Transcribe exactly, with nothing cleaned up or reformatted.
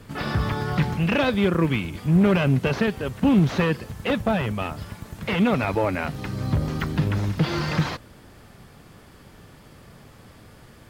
Ràdio Rubí, noranta-set punt set F M. Enhorabona.